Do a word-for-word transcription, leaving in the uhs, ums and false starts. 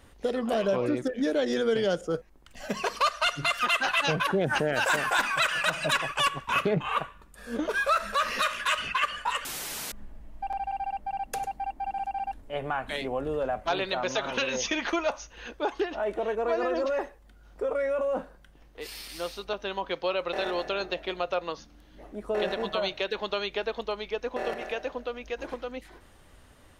Hermana, tu señora y el vergazo. Es Maxi, hey, boludo, la puta. Valen, empezá a correr en círculos. Valen. Ay, corre, corre, Valen. corre, corre. Corre, gordo. Eh, nosotros tenemos que poder apretar el botón antes que él matarnos. Hijo de quédate junto a mí, quédate junto a mí, quédate junto a mí, quédate junto a mí, quédate junto a mí, quédate junto a mí.